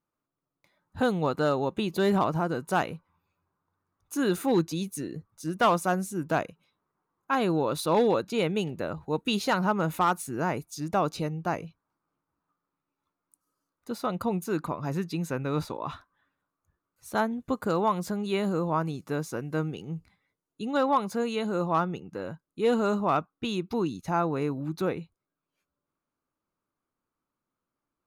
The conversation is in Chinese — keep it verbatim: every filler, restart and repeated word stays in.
恨我的，我必追讨他的债，自父及子，直到三四代。爱我守我诫命的，我必向他们发慈爱，直到千代。这算控制狂还是精神勒索啊？三，不可妄称耶和华你的神的名，因为妄称耶和华名的，耶和华必不以他为无罪。